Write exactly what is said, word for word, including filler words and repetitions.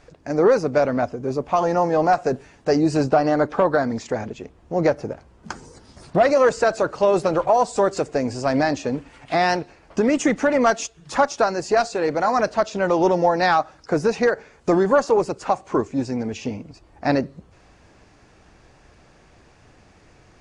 And there is a better method. There's a polynomial method that uses dynamic programming strategy. We'll get to that. Regular sets are closed under all sorts of things, as I mentioned. And Dimitri pretty much touched on this yesterday, but I want to touch on it a little more now, because this here, the reversal was a tough proof using the machines. And it